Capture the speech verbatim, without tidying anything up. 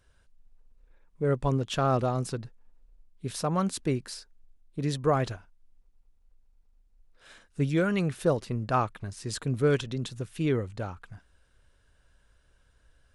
Whereupon the child answered, "If someone speaks, it is brighter." The yearning felt in darkness is converted into the fear of darkness.